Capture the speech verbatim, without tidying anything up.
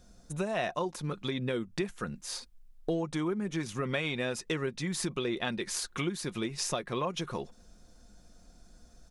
Is there ultimately no difference? Or do images remain as irreducibly and exclusively psychological?